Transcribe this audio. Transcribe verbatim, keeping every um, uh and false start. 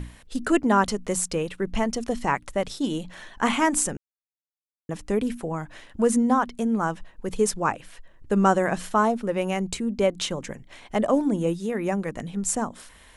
He could not at this date repent of the fact that he, a handsome man of thirty-four, was not in love with his wife, the mother of five living and two dead children, and only a year younger than himself.